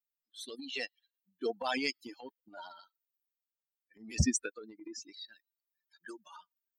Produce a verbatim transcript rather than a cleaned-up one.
sloví, že doba je těhotná. Nevím, jestli jste to někdy slyšeli. Ta doba